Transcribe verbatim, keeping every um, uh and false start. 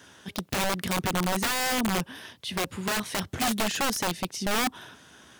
qui te permet de grimper dans les arbres, tu vas pouvoir faire plus de choses. C'est effectivement